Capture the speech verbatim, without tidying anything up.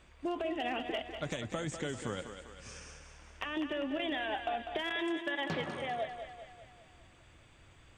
We'll both announce it. Okay, both go for it. And the winner of Dan versus Phil